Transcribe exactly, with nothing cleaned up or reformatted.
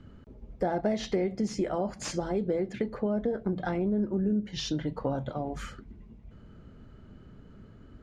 Dabei stellte sie auch zwei Weltrekorde und einen olympischen Rekord auf.